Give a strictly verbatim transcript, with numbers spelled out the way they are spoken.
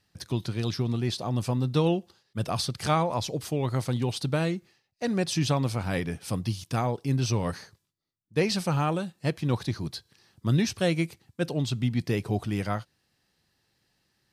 Met cultureel journalist Anne van der Doel. Met Astrid Kraal als opvolger van Jos de Bij. En met Suzanne Verheijden van Digitaal in de Zorg. Deze verhalen heb je nog te goed. Maar nu spreek ik met onze bibliotheekhoogleraar